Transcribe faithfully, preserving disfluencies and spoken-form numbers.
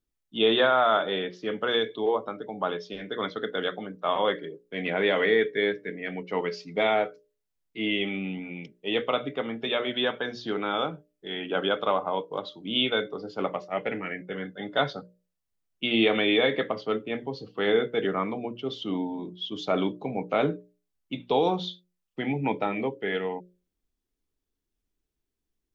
y ella eh, siempre estuvo bastante convaleciente con eso que te había comentado de que tenía diabetes, tenía mucha obesidad y mm, ella prácticamente ya vivía pensionada, eh, ya había trabajado toda su vida, entonces se la pasaba permanentemente en casa. Y a medida de que pasó el tiempo se fue deteriorando mucho su, su salud como tal y todos fuimos notando, pero